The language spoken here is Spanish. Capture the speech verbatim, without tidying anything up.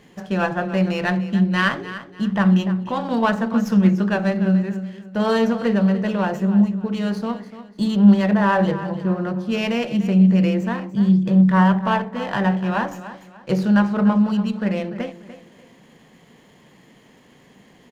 que vas a tener al final y también cómo vas a consumir tu café. Entonces, todo eso precisamente lo hace muy curioso y muy agradable, como que uno quiere y se interesa y en cada parte a la que vas es una forma muy diferente